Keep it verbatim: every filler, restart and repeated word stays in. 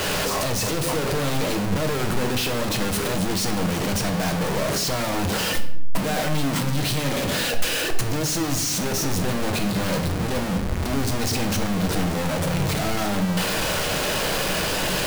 as if they're playing a better Greatest Show on Turf every single week. That's how bad they look. So, that, I mean, you can't, this is, this is them looking good. Them losing this game twenty to three, I think. Um,